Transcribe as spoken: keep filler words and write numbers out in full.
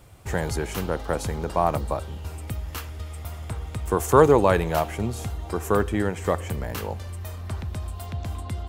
transition by pressing the bottom button. For further lighting options, refer to your instruction manual.